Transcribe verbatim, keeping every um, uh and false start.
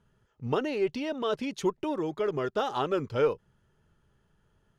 મને એટીએમમાંથી છુટ્ટું રોકડ મળતાં આનંદ થયો.